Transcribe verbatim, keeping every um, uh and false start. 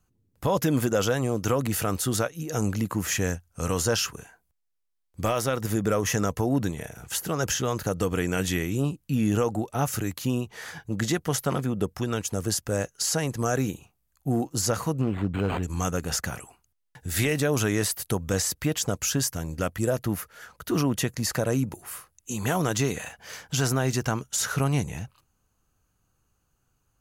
Po tym wydarzeniu drogi Francuza i Anglików się rozeszły. Bazard wybrał się na południe, w stronę przylądka Dobrej Nadziei i rogu Afryki, gdzie postanowił dopłynąć na wyspę Sainte-Marie u zachodnich wybrzeży Madagaskaru. Wiedział, że jest to bezpieczna przystań dla piratów, którzy uciekli z Karaibów i miał nadzieję, że znajdzie tam schronienie